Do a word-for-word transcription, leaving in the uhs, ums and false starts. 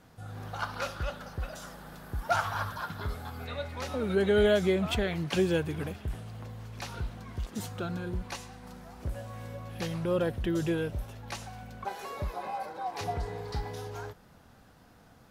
वेगवेगळ्या गेमच्या एंट्रीज आहेत इकडे. टनेल, इंडोर ॲक्टिव्हिटीज आहेत.